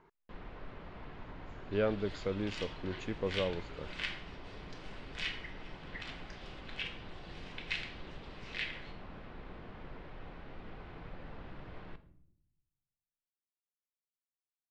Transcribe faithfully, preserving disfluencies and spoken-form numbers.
Яндекс, Алиса, включи, пожалуйста.